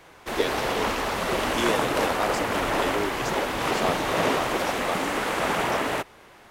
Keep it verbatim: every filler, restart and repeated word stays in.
Tiedot ja arsenaalinen julkistaminen saattaa olla